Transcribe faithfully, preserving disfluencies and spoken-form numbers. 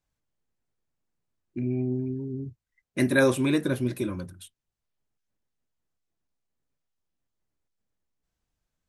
Mm, entre dos mil y tres mil kilómetros.